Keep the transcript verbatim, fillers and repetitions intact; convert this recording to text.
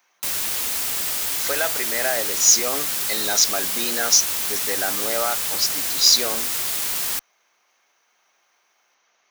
Fue la primera elección en las Malvinas desde la nueva Constitución.